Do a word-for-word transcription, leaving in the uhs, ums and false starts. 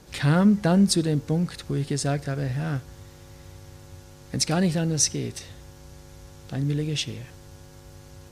kam dann zu dem Punkt, wo ich gesagt habe, Herr, wenn es gar nicht anders geht, dein Wille geschehe.